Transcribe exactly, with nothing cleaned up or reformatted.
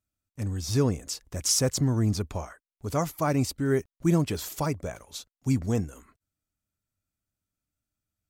and resilience that sets Marines apart. With our fighting spirit, we don't just fight battles, we win them.